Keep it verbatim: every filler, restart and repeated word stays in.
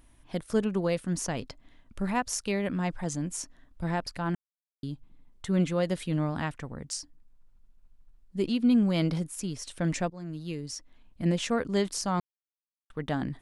had flitted away from sight, perhaps scared at my presence, perhaps gone to enjoy the funeral afterwards. The evening wind had ceased from troubling the yews, and the short-lived songs were done.